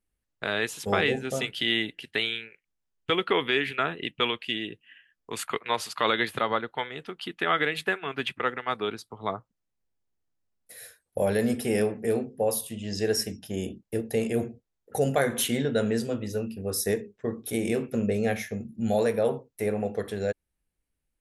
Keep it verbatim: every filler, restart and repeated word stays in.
É, esses países, Opa, assim, que, que tem, pelo que eu vejo, né, e pelo que os co- nossos colegas de trabalho comentam, que tem uma grande demanda de programadores por lá. olha, Nick, eu, eu posso te dizer assim que eu tenho, eu compartilho da mesma visão que você, porque eu também acho mó legal ter uma oportunidade